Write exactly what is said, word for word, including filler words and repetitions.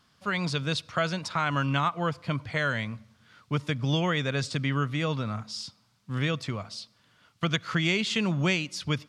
sufferings of this present time are not worth comparing with the glory that is to be revealed in us, revealed to us. For the creation waits with